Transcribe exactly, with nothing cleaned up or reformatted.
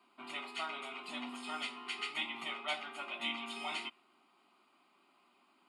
The tape's turning and the tables are turning, making hit records at the age of twenty.